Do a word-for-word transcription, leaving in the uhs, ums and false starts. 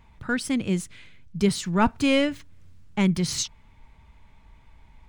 person is disruptive and dis-